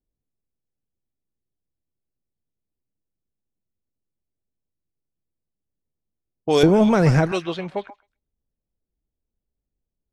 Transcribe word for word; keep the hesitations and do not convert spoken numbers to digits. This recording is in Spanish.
¿Podemos manejar los dos enfoques?